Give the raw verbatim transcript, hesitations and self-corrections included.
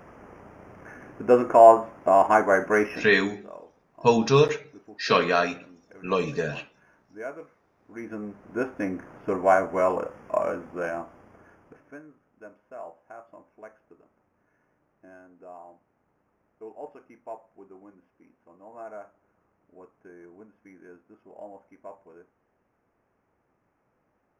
It doesn't cause uh, high vibration. Rhyw, powdr, sioeau, Loegr. The other reason this thing survived well is uh, the fins themselves have some flex to them, and um, it will also keep up with the wind speed. So no matter what the wind speed is, this will almost keep up with it.